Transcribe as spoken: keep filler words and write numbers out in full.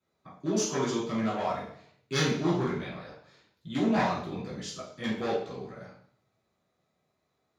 Uskollisuutta minä vaadin, en uhrimenoja. Jumalan tuntemista, en polttouhreja.